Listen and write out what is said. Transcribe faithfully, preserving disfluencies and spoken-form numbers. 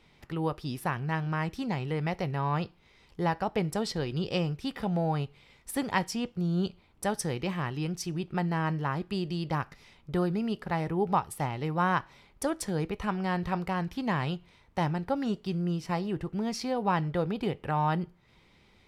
กลัวผีสางนางไม้ที่ไหนเลยแม้แต่น้อยแล้วก็เป็นเจ้าเฉยนี่เองที่ขโมยซึ่งอาชีพนี้เจ้าเฉยได้หาเลี้ยงชีวิตมานานหลายปีดีดักโดยไม่มีใครรู้เบาะแสเลยว่าเจ้าเฉยไปทำงานทำการที่ไหนแต่มันก็มีกินมีใช้อยู่ทุกเมื่อเชื่อวันโดยไม่เดือดร้อน